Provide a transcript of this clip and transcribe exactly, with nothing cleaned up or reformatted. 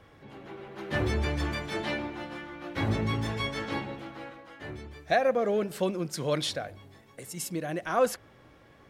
Herr Baron von und zu Hornstein, es ist mir eine Aus...